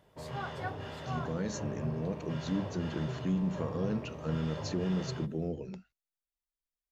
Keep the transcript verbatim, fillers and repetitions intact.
Die Weißen in Nord und Süd sind in Frieden vereint, eine Nation ist geboren.